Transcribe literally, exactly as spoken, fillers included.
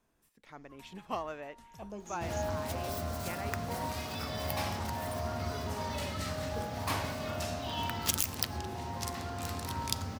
It's the combination of all of it. But I get I